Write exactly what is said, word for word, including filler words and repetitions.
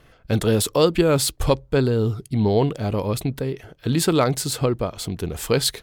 Andreas Odbjergs popballade I morgen er der også en dag er lige så langtidsholdbar, som den er frisk,